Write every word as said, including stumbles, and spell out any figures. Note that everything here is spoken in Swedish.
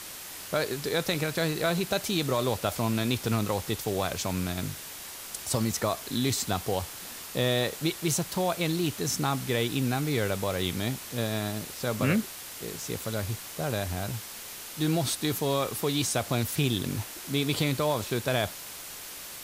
Jag, jag tänker att jag, jag har hittat tio bra låtar från nittonhundraåttiotvå här som, som vi ska lyssna på. Eh, vi, vi ska ta en liten snabb grej innan vi gör det bara, Jimmy. Eh, så jag bara mm. se om jag hittar det här. Du måste ju få, få gissa på en film. Vi, vi kan ju inte avsluta det här